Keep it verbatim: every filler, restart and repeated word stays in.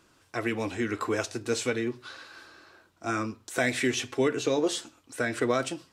everyone who requested this video. Um, thanks for your support as always. Thanks for watching.